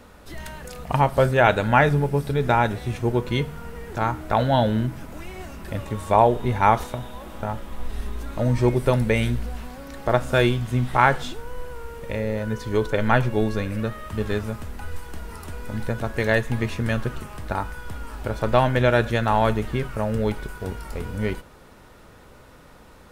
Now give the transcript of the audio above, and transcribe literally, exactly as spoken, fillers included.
Ó, rapaziada, mais uma oportunidade. Esse jogo aqui, tá? Tá um a um entre Val e Rafa, tá? É um jogo também para sair desempate. É, nesse jogo sair mais gols ainda, beleza? Vamos tentar pegar esse investimento aqui, tá? Para só dar uma melhoradinha na odd aqui para um oito oito.